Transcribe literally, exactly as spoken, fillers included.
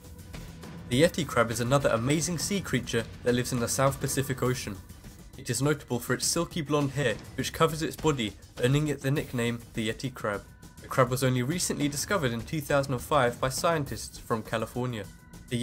The Yeti crab is another amazing sea creature that lives in the South Pacific Ocean. It is notable for its silky blonde hair which covers its body, earning it the nickname the Yeti crab. The crab was only recently discovered in two thousand five by scientists from California.